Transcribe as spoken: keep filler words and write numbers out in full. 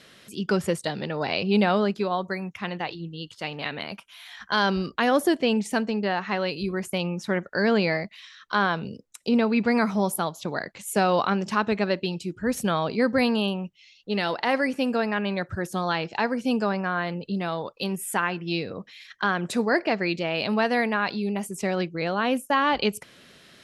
ecosystem in a way, you know, like you all bring kind of that unique dynamic. Um, I also think something to highlight, you were saying sort of earlier, um, you know, we bring our whole selves to work. So on the topic of it being too personal, you're bringing, you know, everything going on in your personal life, everything going on, you know, inside you um, to work every day. And whether or not you necessarily realize that, it's